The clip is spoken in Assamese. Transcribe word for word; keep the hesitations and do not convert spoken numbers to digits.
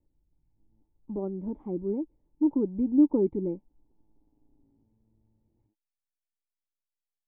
বন্ধ ঠাইবোৰে মোক উদ্বিগ্ন কৰি তোলে।